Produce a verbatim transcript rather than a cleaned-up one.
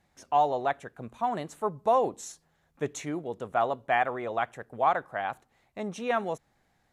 all-electric components for boats. The two will develop battery electric watercraft, and G M will